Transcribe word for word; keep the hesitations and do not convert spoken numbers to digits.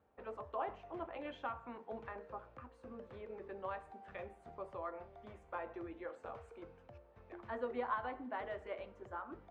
etwas auf Deutsch und auf Englisch schaffen, um einfach absolut jeden mit den neuesten Trends zu versorgen, die es bei Do-It-Yourselfs gibt. Ja. Also wir arbeiten beide sehr eng zusammen.